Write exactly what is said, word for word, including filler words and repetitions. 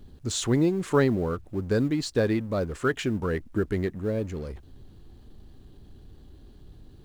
The swinging framework would then be steadied by the friction brake gripping it gradually.